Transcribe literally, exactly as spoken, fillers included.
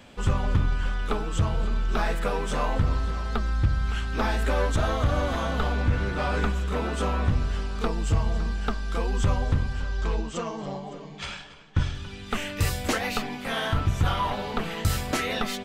Goes on, goes on, life goes on, life goes on, life goes on, goes on, goes on, goes on.